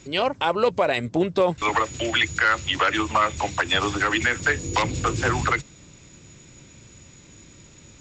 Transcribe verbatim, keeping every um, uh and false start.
Señor, hablo para En Punto. Obra Pública y varios más compañeros de gabinete, vamos a hacer un recurso